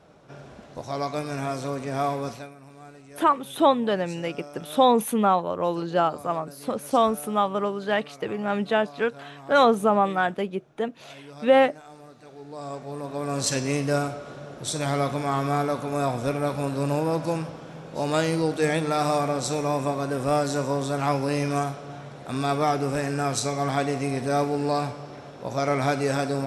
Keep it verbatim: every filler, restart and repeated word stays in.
Tam son döneminde gittim. Son sınavlar olacağı zaman. So- son sınavlar olacak işte bilmem cart curt. Ben o zamanlarda gittim. Ve الله قولوا قولا سديدا يصلح لكم أعمالكم ويغفر لكم ذنوبكم ومن يطع الله ورسوله فقد فاز فوزا عظيما أما بعد فإن أصدق الحديث كتاب الله وخير الهدي هدي